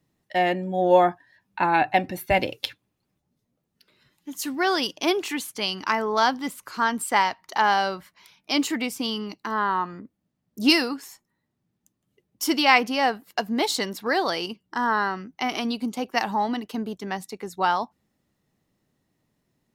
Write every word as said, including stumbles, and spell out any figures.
and more uh, empathetic. It's really interesting. I love this concept of introducing um, youth to the idea of, of missions, really. Um, and, and you can take that home, and it can be domestic as well.